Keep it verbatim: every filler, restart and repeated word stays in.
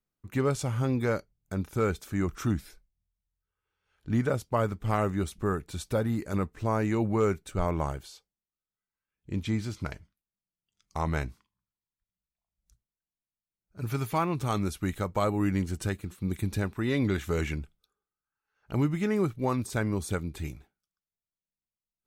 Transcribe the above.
Give us a hunger and thirst for your truth. Lead us by the power of your Spirit to study and apply your word to our lives. In Jesus' name, Amen. And for the final time this week, our Bible readings are taken from the Contemporary English Version, and we're beginning with First Samuel seventeen.